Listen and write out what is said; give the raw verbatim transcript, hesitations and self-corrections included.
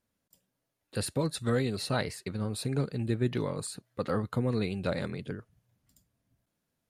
The spots vary in size even on single individuals, but are commonly in diameter.